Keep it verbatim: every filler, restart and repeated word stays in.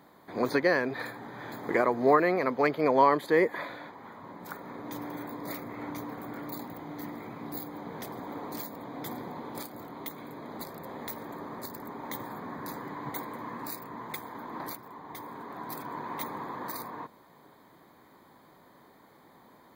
Once again, we got a warning and a blinking alarm state.